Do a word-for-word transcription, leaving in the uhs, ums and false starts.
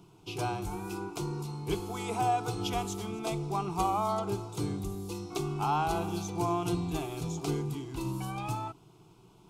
shine. If we have a chance to make one heart of two, I just wanna dance with you.